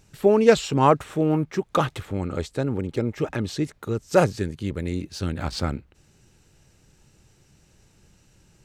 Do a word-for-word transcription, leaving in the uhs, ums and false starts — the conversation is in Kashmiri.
فون یا سمارٹ فون چھُ کانٛہہ تہِ فون ٲسۍتن ؤنکیٚن چھُ امہِ سۭتۍ کۭژاہ زندگی بنیٚیہِ سٲنۍ آسان۔